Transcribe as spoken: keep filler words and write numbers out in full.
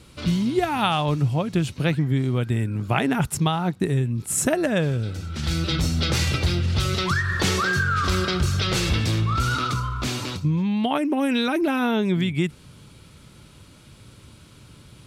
Ja, und heute sprechen wir über den Weihnachtsmarkt in Celle. Moin, moin, Lang Lang, wie geht